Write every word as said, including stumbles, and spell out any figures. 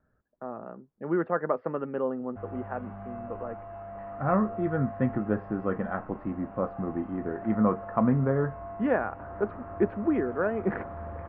Um, and we were talking about some of the middling ones that we hadn't seen, but like... I don't even think of this as like an Apple T V Plus movie either, even though it's coming there. Yeah, that's it's weird, right?